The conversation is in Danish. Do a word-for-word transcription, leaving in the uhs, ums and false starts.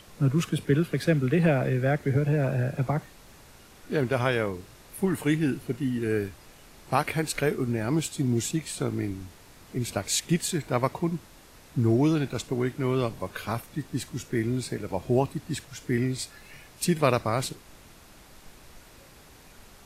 når du skal spille for eksempel det her øh, værk, vi hørte her af, af Bach? Jamen, der har jeg jo fuld frihed, fordi øh, Bach, han skrev nærmest sin musik som en, en slags skitse. Der var kun noderne, der stod ikke noget om, hvor kraftigt de skulle spilles, eller hvor hurtigt de skulle spilles. Tit var der bare så